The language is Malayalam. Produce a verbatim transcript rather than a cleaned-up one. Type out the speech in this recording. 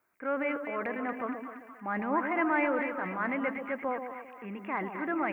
മൈക്രോവേവ് ഓർഡറിനൊപ്പം മനോഹരമായ ഒരു സമ്മാനം ലഭിച്ചപ്പോൾ എനിക്ക് അത്ഭുതമായി.